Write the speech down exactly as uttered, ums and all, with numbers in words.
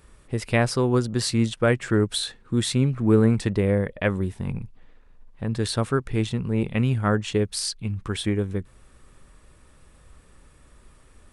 His castle was besieged by troops who seemed willing to dare everything, and to suffer patiently any hardships in pursuit of victory.